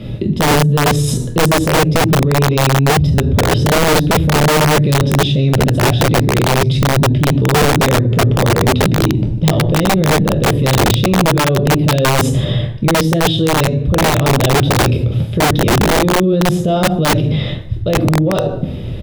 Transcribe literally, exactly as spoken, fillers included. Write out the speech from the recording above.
does this, is this like degrading to the person who's performing their guilt and shame, but it's actually degrading to the people they're purporting to be helping or that they're feeling ashamed about, because you're essentially like putting it on them to like forgive you and stuff. Like, like what,